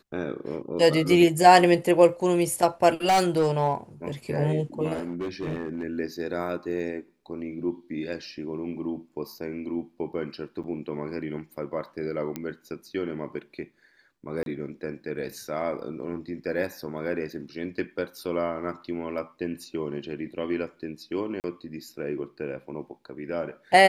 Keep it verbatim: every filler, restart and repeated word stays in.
Eh, ho- ho- Cioè, di utilizzare mentre qualcuno mi sta parlando, no, perché Ok, ma comunque... invece mm. nelle serate con i gruppi esci con un gruppo, stai in gruppo, poi a un certo punto magari non fai parte della conversazione, ma perché magari non ti interessa, non ti interessa, o magari hai semplicemente perso la- un attimo l'attenzione, cioè ritrovi l'attenzione o ti distrai col telefono, può capitare.